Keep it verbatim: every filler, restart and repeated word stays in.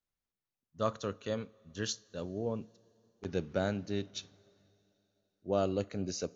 Doctor Kim dressed the wound with a bandage while looking disappointed.